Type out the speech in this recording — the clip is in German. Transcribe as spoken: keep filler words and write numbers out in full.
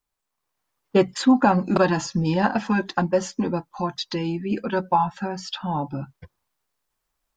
Der Zugang über das Meer erfolgt am besten über Port Davey oder Bathurst Harbour.